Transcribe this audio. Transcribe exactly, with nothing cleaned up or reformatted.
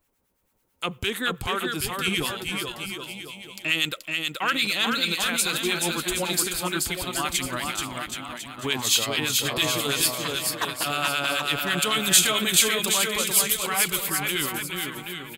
a bigger a part bigger of this part deal. Of deal. deal. And and R D M in the chat says we have over twenty-six hundred people watching right now, which oh is ridiculous. Uh, if you're enjoying the show, make sure you hit the like button, subscribe if you're new.